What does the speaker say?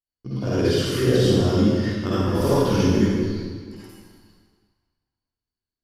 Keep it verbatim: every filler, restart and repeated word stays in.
avait soufflé à son mari un forte journée.